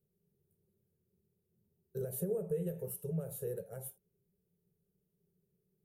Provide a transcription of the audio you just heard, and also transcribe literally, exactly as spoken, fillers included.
La seva pell acostuma a ser àspera.